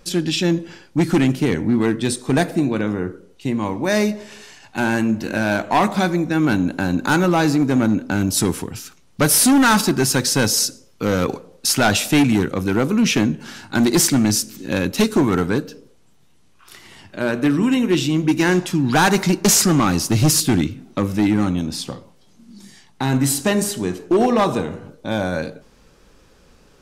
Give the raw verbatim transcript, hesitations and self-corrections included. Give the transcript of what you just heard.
tradition, we couldn't care. We were just collecting whatever came our way and uh, archiving them and, and analyzing them and, and so forth. But soon after the success uh, slash failure of the revolution and the Islamist uh, takeover of it, uh, the ruling regime began to radically Islamize the history of the Iranian struggle and dispense with all other uh,